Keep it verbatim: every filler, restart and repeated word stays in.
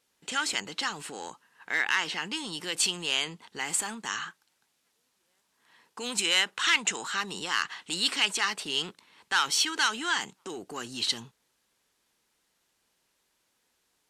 挑选的丈夫，而爱上另一个青年莱桑达。公爵判处哈米亚离开家庭，到修道院度过一生。